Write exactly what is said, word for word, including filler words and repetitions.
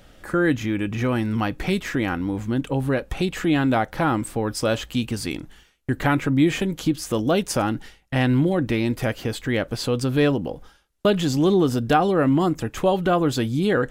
encourage you to join my Patreon movement over at patreon.com forward slash geekazine. Your contribution keeps the lights on and more Day in Tech History episodes available. Pledge as little as a dollar a month or twelve dollars a year,